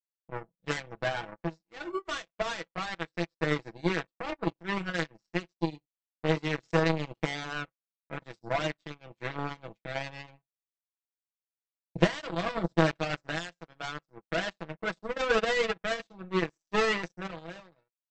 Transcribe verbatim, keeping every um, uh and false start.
for during the battle. Because, you know, you might fight five or six days of the year. It's probably three hundred sixty days a year sitting in camp, or just marching and drilling and training. That alone is going to cause massive amounts of depression. Of course, we know today depression can be a serious mental illness.